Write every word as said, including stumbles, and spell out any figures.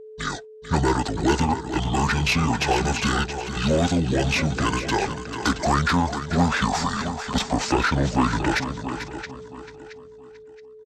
No matter the weather, emergency, or time of day, you're the ones who get it done. At Grainger, we're here for you with professional grade industry.